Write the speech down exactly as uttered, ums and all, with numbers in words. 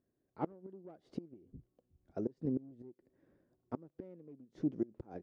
I don't really watch T V. I listen to music. I'm a fan of maybe two, three podcasts.